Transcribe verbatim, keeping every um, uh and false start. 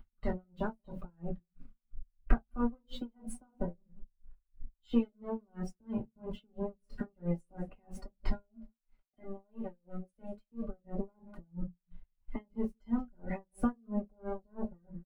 and unjustified, but for which she had suffered. She had known last night when she winced under his sarcastic tone, and later when Saint Hubert had left him, and his temper had suddenly boiled over,